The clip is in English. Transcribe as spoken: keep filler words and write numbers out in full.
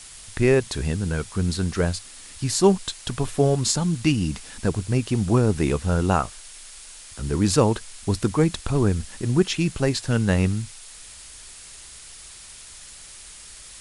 appeared to him in her crimson dress, he sought to perform some deed that would make him worthy of her love, and the result was the great poem in which he placed her name